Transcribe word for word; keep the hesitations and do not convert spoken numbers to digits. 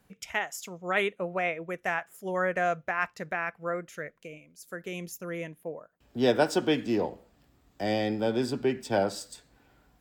test right away with that Florida back-to-back road trip games for games three and four. Yeah, that's a big deal. And that is a big test.